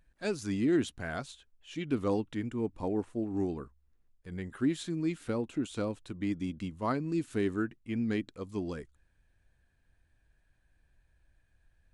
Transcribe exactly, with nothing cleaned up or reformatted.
As the years passed, she developed into a powerful ruler, and increasingly felt herself to be the divinely favored inmate of the lake.